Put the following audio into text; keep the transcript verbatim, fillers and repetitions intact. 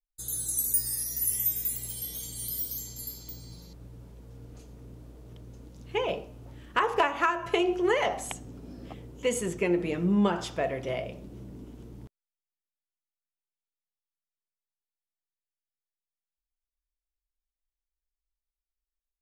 Hey, I've got hot pink lips. This is going to be a much better day.